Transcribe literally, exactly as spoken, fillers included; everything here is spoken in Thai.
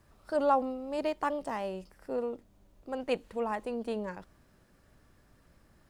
คือเราไม่ได้ตั้งใจคือมันติดธุระจริงๆอ่ะ